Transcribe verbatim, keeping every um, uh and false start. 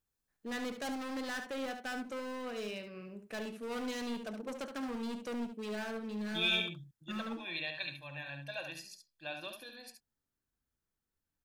La neta no me late ya tanto eh, California, ni tampoco está tan bonito, ni cuidado, ni nada. Sí, yo tampoco viviría en California. La neta, las veces, las dos, tres veces